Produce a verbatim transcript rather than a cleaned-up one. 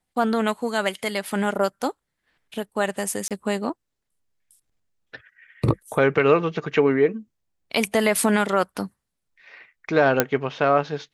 Cuando uno jugaba el teléfono roto, ¿recuerdas ese juego? ¿Cuál, perdón? No te escucho muy bien. El teléfono roto. Claro, que pasabas